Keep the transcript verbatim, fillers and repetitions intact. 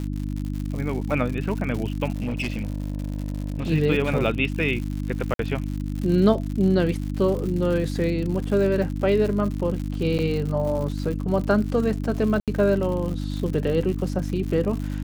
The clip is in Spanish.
A mí me, bueno, es algo que me gustó muchísimo. No sé si tú ya bueno, las viste y ¿qué te pareció? No, no he visto, no sé mucho de ver a Spider-Man porque no soy como tanto de esta temática de los superhéroes y cosas así, pero